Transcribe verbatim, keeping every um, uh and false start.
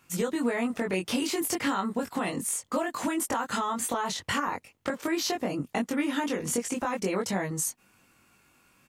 you'll be wearing for vacations to come with Quince. Go to quince.com slash pack for free shipping and three sixty-five day returns.